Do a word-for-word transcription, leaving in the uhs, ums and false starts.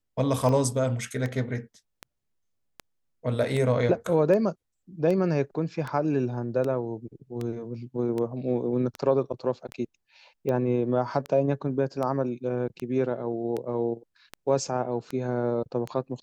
ولا خلاص بقى المشكلة كبرت؟ ولا ايه لا، رأيك؟ هو دايما دايما هيكون في حل للهندلة و... و... و... و... وإن افتراض الأطراف أكيد. يعني ما حتى أن يكن بيئة العمل آه، كبيرة أو أو واسعة أو فيها طبقات